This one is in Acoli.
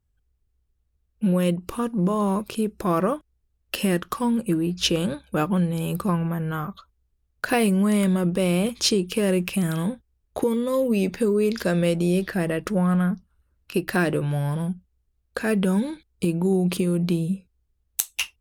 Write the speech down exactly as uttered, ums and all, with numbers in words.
Ngwed pot boo ki i poto, ket kong i wi ceng wek oneng kong manok. Ka ingweye maber ci ikete i keno kun nongo wii pe wil ka med iye kado atwana ki kado munu ka dong igur ki odi.